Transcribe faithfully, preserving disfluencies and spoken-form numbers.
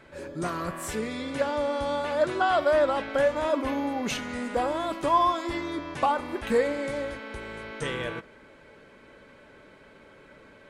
La zia è la vera appena lucidato il parquet per